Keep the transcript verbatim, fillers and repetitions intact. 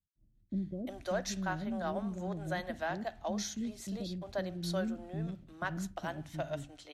Im deutschsprachigen Raum wurden seine Werke ausschließlich unter dem Pseudonym Max Brandt veröffentlicht.